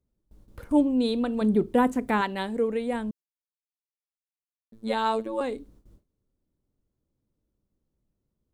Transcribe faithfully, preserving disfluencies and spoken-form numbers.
พรุ่งนี้มันวันหยุดราชการนะรู้หรือยังยาวด้วย